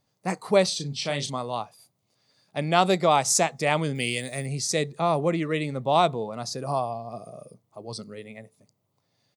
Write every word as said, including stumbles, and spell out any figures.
That question changed my life. Another guy sat down with me and, and he said, oh, what are you reading in the Bible? And I said, oh, I wasn't reading anything.